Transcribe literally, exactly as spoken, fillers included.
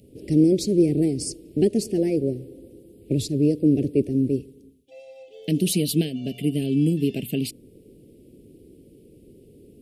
que no en sabia res. Va tastar l'aigua, però s'havia convertit en vi. Entusiasmat, va cridar al nuvi per felicitar.